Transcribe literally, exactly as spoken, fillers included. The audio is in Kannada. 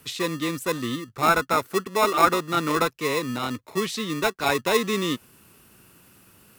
ಏಷ್ಯನ್ ಗೇಮ್ಸಲ್ಲಿ ಭಾರತ ಫುಟ್ಬಾಲ್ ಆಡೋದ್ನ ನೋಡಕ್ಕೆ ನಾನ್ ಖುಷಿಯಿಂದ ಕಾಯ್ತಾ ಇದೀನಿ.